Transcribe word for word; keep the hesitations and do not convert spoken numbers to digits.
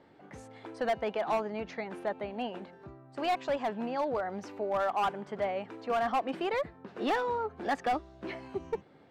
so that they get all the nutrients that they need. So we actually have mealworms for Autumn today. Do you want to help me feed her? Yo, let's go.